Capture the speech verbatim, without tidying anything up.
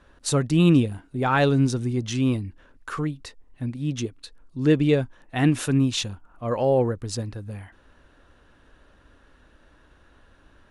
Sardinia, the islands of the Aegean, Crete and Egypt, Libya and Phoenicia are all represented there.